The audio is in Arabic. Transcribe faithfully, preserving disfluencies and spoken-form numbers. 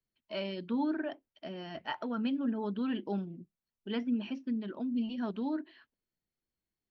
آه، دور آه، اقوى منه اللي هو دور الام، ولازم نحس ان الام ليها دور